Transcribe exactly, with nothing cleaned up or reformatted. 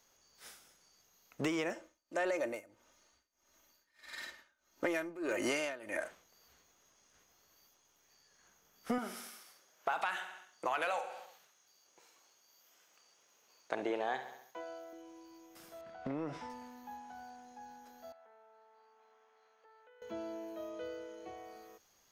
ดีนะได้เล่นกับเนมไม่งั้นเบื่อแย่เลยเนี่ยป้าป้านอนได้แล้วฝันดีนะอืม